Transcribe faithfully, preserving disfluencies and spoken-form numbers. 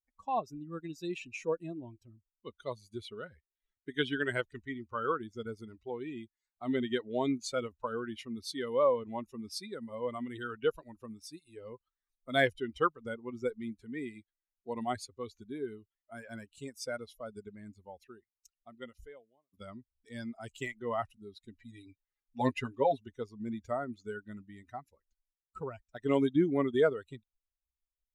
cause in the organization, short and long term? Well, it causes disarray because you're going to have competing priorities that as an employee, I'm going to get one set of priorities from the C O O and one from the C M O, and I'm going to hear a different one from the C E O, and I have to interpret that. What does that mean to me? What am I supposed to do? I, and I can't satisfy the demands of all three. I'm going to fail one of them, and I can't go after those competing long-term goals because of many times they're going to be in conflict. Correct. I can only do one or the other. I can't